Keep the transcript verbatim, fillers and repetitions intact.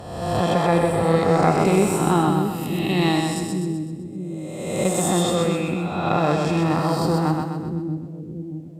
Um, and essentially, uh, you know,